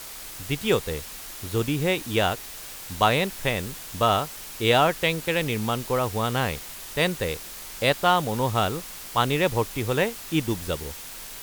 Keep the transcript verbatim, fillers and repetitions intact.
দ্বিতীয়তে, যদিহে ইয়াক বায়েণ্ট ফেন বা এয়াৰ টেংকেৰে নিৰ্মাণ কৰা হোৱা নাই, তেন্তে এটা মনোহাল পানীৰে ভৰ্তি হ'লে ই ডুব যাব।